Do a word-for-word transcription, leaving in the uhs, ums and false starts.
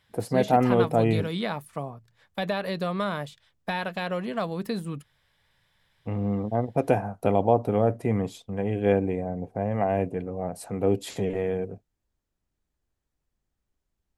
قسمت تنوع‌گرایی افراد و در ادامهش برقراری روابط زود. أمم، يعني فتح طلبات دلوقتي مش نلاقيه غالي، يعني فاهم، عادي اللي هو سندوتش